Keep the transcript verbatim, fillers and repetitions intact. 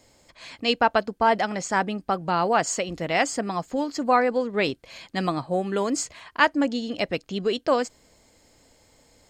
Naipapatupad ang nasabing pagbawas sa interes sa mga full to variable rate ng mga home loans at magiging epektibo ito